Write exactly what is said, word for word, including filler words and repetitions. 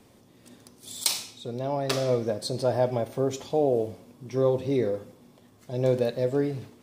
So now I know that since I have my first hole drilled here, I know that every